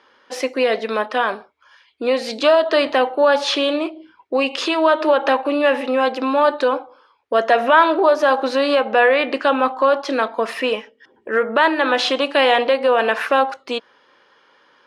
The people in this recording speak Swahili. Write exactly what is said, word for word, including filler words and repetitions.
siku ya Jumatano. Nyuzi joto itakuwa chini. Wiki watu watakunywa vinywaji moto, watavaa nguo za kuzuia baridi kama koti na kofia. Rubani na mashirika ya ndege wanafaa kuti